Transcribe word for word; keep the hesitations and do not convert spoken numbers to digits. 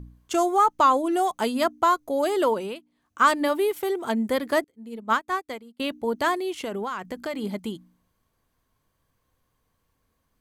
ચૌવા Paulo Ayyappa કોએલ્હોએ આ નવી film અંતર્ગત નિર્માતા તરીકે પોતાની શરૂઆત કરી હતી.